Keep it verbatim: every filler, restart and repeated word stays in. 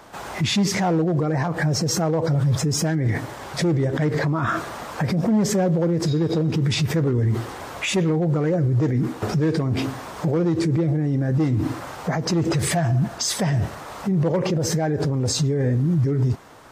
heshiiskaa lagu galay halkaasi saa loo kala qaybtay saamiga Itoobiya qayb kama ah laakiin kun iyo sagaal boqol iyo toddoba iyo toban bishii February shir lagu galay Abu Dhabi toddoba iyo toban boqolada Itoobiyaanka ay yimaadeen waxa jiray tafahum isfahan in boqolkiiba sagaal iyo toban la siiyo dowladda